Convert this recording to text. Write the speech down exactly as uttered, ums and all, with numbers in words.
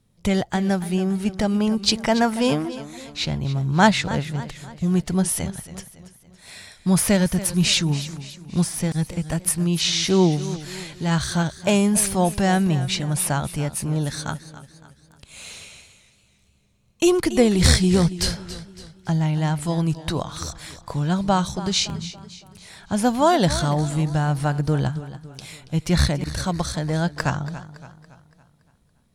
תל ענבים, ויטמינצ'יק ענבים, שאני ממש אוהבת ומתמסרת. מוסרת עצמי שוב, מוסרת את עצמי שוב, לאחר אין ספור פעמים שמסרתי עצמי לך. אם כדי לחיות עליי לעבור ניתוח כל ארבעה חודשים, אז אבוא אליך אהובי באהבה גדולה, אתייחד איתך בחדר הקר,